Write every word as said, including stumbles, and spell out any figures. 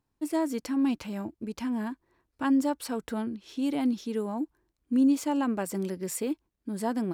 नैरोजा जिथाम मायथाइयाव, बिथाङा पान्जाब सावथुन हीर एन्ड हीर'आव मिनिषा लांबाजों लोगोसे नुजादोंमोन।